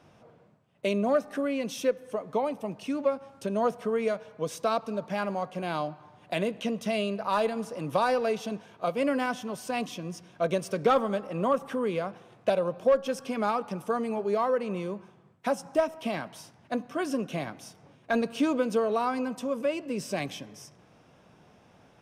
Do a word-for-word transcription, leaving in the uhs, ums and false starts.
A North Korean ship from, going from Cuba to North Korea was stopped in the Panama Canal, and it contained items in violation of international sanctions against a government in North Korea that a report just came out confirming what we already knew, has death camps and prison camps, and the Cubans are allowing them to evade these sanctions.